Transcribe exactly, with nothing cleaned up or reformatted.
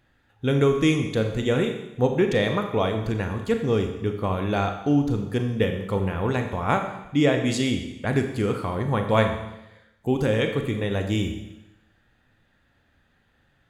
Lần đầu tiên trên thế giới, một đứa trẻ mắc loại ung thư não chết người được gọi là u thần kinh đệm cầu não lan tỏa D I B G đã được chữa khỏi hoàn toàn. Cụ thể câu chuyện này là gì?